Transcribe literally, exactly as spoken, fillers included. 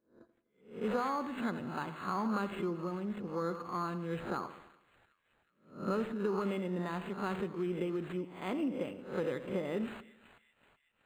is all determined by how much you're willing to work on yourself. Most of the women in the masterclass agreed they would do anything for their kids.